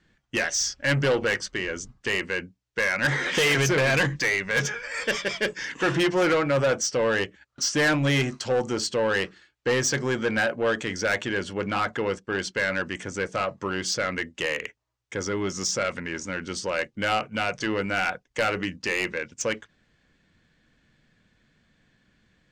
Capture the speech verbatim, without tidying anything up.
Yes, and Bill Bixby as David Banner. David Banner. David. For people who don't know that story, Stan Lee told this story. Basically, the network executives would not go with Bruce Banner because they thought Bruce sounded gay. Because it was the seventies, and they're just like, no, not doing that. Got to be David. It's like...